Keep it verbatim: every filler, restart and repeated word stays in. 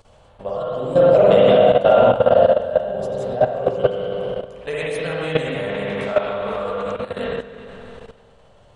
बहुत दुनिया भर में किताबों पर है, लेकिन इसमें हमें नहीं